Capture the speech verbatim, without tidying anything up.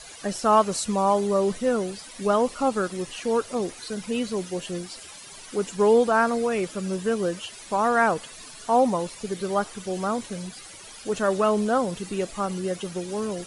I saw the small, low hills, well covered with short oaks and hazel bushes, which rolled on away from the village far out, almost to the Delectable Mountains, which are well known to be upon the edge of the world.